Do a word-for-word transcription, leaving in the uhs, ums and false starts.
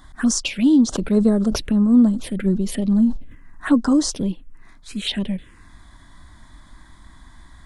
How strange the graveyard looks by moonlight, said Ruby suddenly. How ghostly. She shuddered.